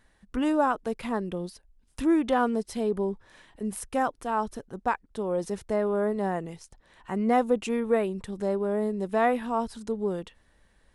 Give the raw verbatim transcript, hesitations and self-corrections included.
blew out the candles, threw down the table, and skelped out at the back door as if they were in earnest, and never drew rein till they were in the very heart of the wood.